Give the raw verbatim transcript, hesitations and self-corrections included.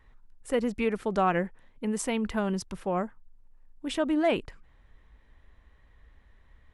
said his beautiful daughter, in the same tone as before. "We shall be late."